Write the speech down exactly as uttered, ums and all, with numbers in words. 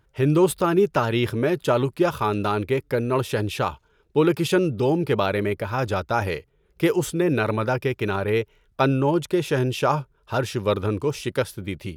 ہندوستانی تاریخ میں چالوکیہ خاندان کے کنڑ شہنشاہ پلاکشین دوم کے بارے میں کہا جاتا ہے کہ اس نے نرمدا کے کنارے قنوج کے شہنشاہ ہرش وردھن کو شکست دی تھی۔